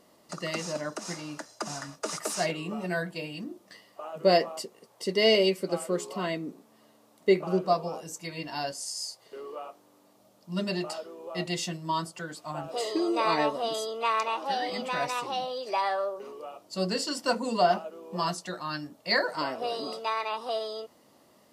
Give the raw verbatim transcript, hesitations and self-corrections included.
today that are pretty um, exciting in our game. But today, for the first time, Big Blue Bubble is giving us limited edition monsters on two islands. Very interesting. So this is the Hula monster on Air Island.